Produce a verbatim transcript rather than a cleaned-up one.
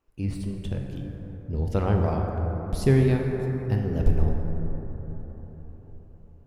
eastern Turkey, northern Iraq, Syria, and Lebanon.